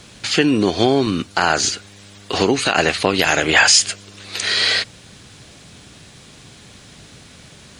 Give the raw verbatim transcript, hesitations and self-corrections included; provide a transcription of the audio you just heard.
حرف نهم از حروف الفبای عربی هست.